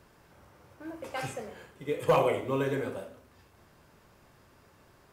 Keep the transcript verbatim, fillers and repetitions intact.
am na fi quatre semaines. waaw waay noonu lay demee ba.